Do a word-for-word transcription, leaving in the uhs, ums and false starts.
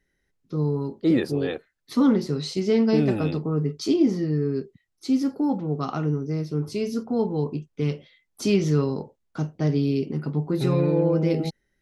と、いい結構、ですね。そうなんですよ。自然が豊かなとうん。ころで、チーズ、チーズ工房があるので、そのチーズ工房行って、チーズを買ったり、なんか牧うーん。場で